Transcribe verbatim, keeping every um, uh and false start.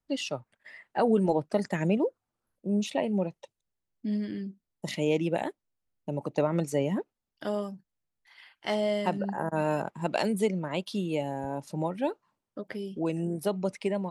للشهر. أول ما بطلت أعمله مش لاقي المرتب. إمم، إمم. تخيلي بقى لما كنت بعمل زيها. آه. هبقى آمم هبقى أنزل معاكي في مرة أوكي. ونظبط كده مع